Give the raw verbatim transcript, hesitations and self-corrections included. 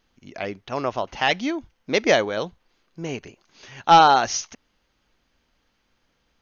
I don't know if I'll tag you. Maybe I will. Maybe. Uh,